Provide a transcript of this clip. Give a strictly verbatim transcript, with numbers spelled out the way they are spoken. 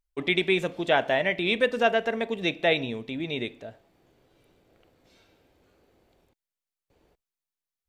OTT पे ही सब कुछ आता है ना। टीवी पे तो ज़्यादातर मैं कुछ देखता ही नहीं हूँ, टीवी नहीं देखता।